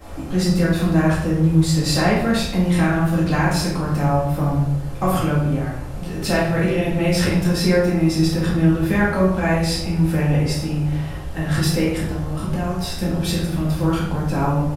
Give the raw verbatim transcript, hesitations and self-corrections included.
Die presenteert vandaag de nieuwste cijfers en die gaan dan voor het laatste kwartaal van afgelopen jaar. Het cijfer waar iedereen het meest geïnteresseerd in is, is de gemiddelde verkoopprijs. In hoeverre is die uh, gestegen dan wel gedaald ten opzichte van het vorige kwartaal.